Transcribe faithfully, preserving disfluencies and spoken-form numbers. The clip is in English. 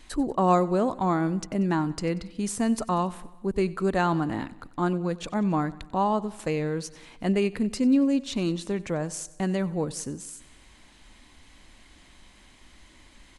Who are well armed and mounted, he sends off with a good almanac, on which are marked all the fairs, and they continually change their dress and their horses.